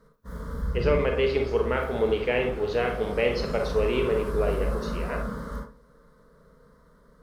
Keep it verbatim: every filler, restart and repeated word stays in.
És el mateix informar, comunicar, imposar, convèncer, persuadir, manipular i negociar?